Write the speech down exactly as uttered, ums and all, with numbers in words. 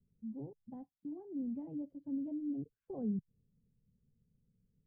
Vou dar sua amiga e essa sua amiga nem foi.